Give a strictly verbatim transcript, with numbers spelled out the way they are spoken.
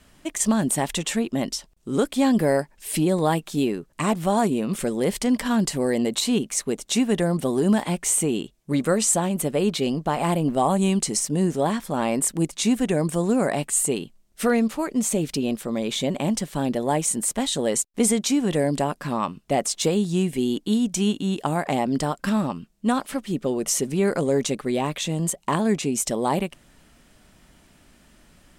Six months after treatment. Look younger, feel like you. Add volume for lift and contour in the cheeks with Juvederm Voluma X C. Reverse signs of aging by adding volume to smooth laugh lines with Juvederm Volure X C. For important safety information and to find a licensed specialist, visit Juvederm dot com. That's J U V E D E R M dot com. Not for people with severe allergic reactions, allergies to light...